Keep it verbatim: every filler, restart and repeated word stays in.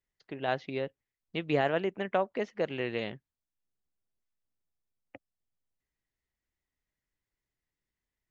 Last year. ये बिहार वाले इतने टॉप कैसे कर ले रहे हैं?